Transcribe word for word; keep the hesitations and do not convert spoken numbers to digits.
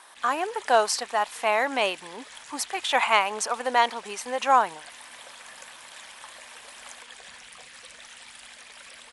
I am the ghost of that fair maiden whose picture hangs over the mantelpiece in the drawing room.